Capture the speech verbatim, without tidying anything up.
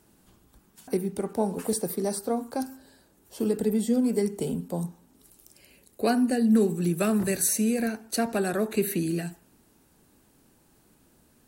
E vi propongo questa filastrocca sulle previsioni del tempo. Quando al nuvoli van versira, ciapa la roche fila.